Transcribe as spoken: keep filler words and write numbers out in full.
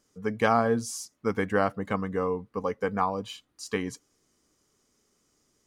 the guys that they draft may come and go, but like that knowledge stays.